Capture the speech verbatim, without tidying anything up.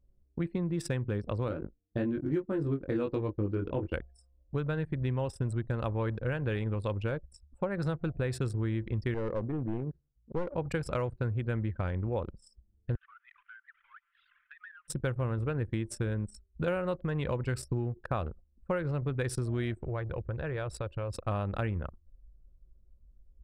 within the same place as well. And viewpoints with a lot of uploaded objects will benefit the most since we can avoid rendering those objects. For example, places with interior or buildings where objects are often hidden behind walls. And for the other viewpoints, they may not see performance benefits since there are not many objects to cull. For example, places with wide open areas such as an arena.